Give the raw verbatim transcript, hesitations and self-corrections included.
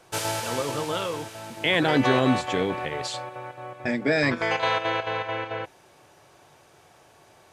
Hello, hello. And on drums, Joe Pace. Bang, bang.